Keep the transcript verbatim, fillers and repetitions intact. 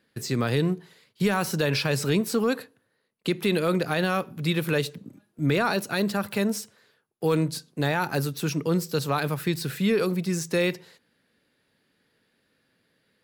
jetzt hier mal hin. Hier hast du deinen scheiß Ring zurück. Gib den irgendeiner, die du vielleicht mehr als einen Tag kennst. Und naja, also zwischen uns, das war einfach viel zu viel, irgendwie dieses Date.